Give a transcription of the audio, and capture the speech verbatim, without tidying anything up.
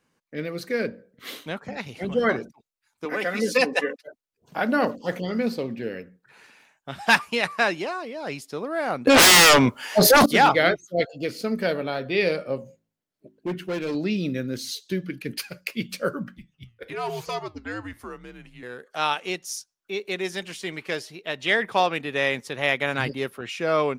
and it was good. Okay. I enjoyed well, it. The way you said that. I know. I kind of miss old Jared. yeah, yeah, yeah. He's still around. Um, yeah. You guys, so I can get some kind of an idea of which way to lean in this stupid Kentucky Derby. You know, we'll talk about the Derby for a minute here. Uh, it's it, it is interesting because he, uh, Jared called me today and said, "Hey, I got an idea for a show," and